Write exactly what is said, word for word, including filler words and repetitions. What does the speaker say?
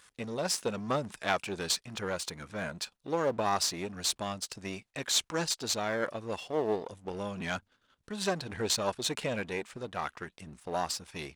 In less than a month after this interesting event, Laura Bassi, in response to the expressed desire of the whole of Bologna, presented herself as a candidate for the doctorate in philosophy.